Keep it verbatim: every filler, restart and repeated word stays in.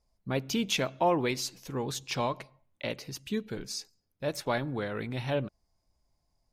My teacher always throws chalk at his pupils. That's why I'm wearing a helmet.